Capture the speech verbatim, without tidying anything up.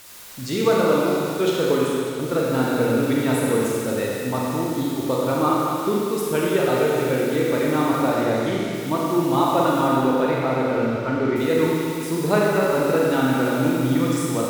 ಜೀವನವನ್ನು ಉತ್ಕೃಷ್ಟಗೊಳಿಸುವ ತಂತ್ರಜ್ಞಾನಗಳನ್ನು ವಿನ್ಯಾಸಗೊಳಿಸುತ್ತದೆ ಮತ್ತು ಈ ಉಪಕ್ರಮ ತುರ್ತು ಸ್ಥಳೀಯ ಅಗತ್ಯಗಳಿಗೆ ಪರಿಣಾಮಕಾರಿಯಾಗಿ ಮತ್ತು ಮಾಪನ ಮಾಡುವ ಪರಿಹಾರಗಳನ್ನು ಕಂಡುಹಿಡಿಯಲು ಸುಧಾರಿತ ತಂತ್ರಜ್ಞಾನಗಳನ್ನು ನಿಯೋಜಿಸುವ